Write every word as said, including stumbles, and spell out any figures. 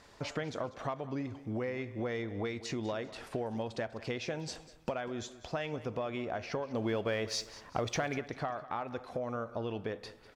Springs are probably way, way, way too light for most applications, but I was playing with the buggy, I shortened the wheelbase, I was trying to get the car out of the corner a little bit